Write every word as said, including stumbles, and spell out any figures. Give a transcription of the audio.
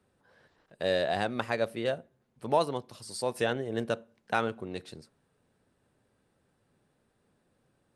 آه، اهم حاجه فيها في معظم التخصصات يعني ان انت بتعمل كونكشنز.